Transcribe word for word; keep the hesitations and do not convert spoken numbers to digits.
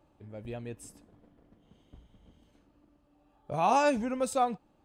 Weil wir haben jetzt... Ja, ich würde mal sagen,